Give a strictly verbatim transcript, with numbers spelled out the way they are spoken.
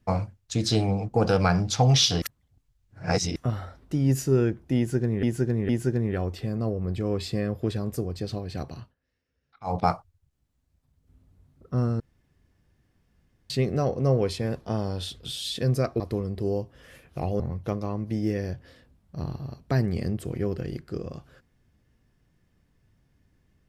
哦，最近过得蛮充实，还是啊，第一次第一次跟你第一次跟你第一次跟你聊天，那我们就先互相自我介绍一下吧。好吧？嗯，行，那我那我先啊、是现在我多伦多，然后嗯刚刚毕业啊、半年左右的一个